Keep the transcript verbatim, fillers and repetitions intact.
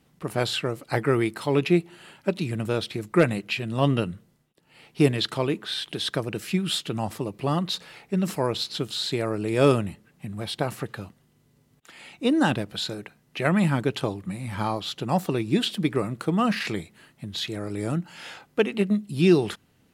Professor of Agroecology at the University of Greenwich in London. He and his colleagues discovered a few Stenophila plants in the forests of Sierra Leone in West Africa. In that episode, Jeremy Hagger told me how Stenophila used to be grown commercially in Sierra Leone, but it didn't yield.